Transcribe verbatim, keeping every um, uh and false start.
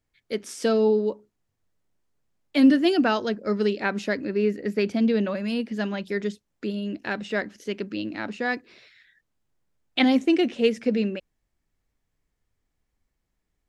It's so, and the thing about like overly abstract movies is they tend to annoy me because I'm like, you're just being abstract for the sake of being abstract. And I think a case could be made